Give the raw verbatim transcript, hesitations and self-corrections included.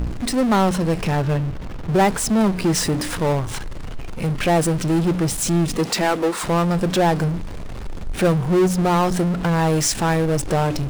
Into the mouth of the cavern, black smoke issued forth, and presently he perceived the terrible form of a dragon, from whose mouth and eyes fire was darting.